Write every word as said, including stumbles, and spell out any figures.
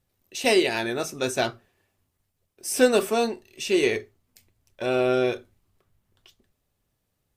Şey yani nasıl desem sınıfın şeyi e,